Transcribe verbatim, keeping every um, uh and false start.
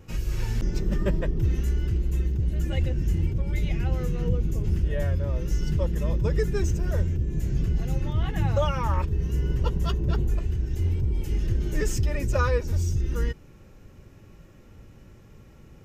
This is like a three-hour roller coaster. Yeah, no, this is fucking awesome. Look at this turn. I don't wanna. Ah! These skinny tires are screaming.